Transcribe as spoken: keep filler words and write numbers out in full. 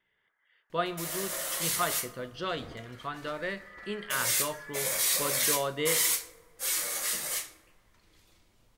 با این وجود میخواید که تا جایی که امکان داره این اهداف رو با داده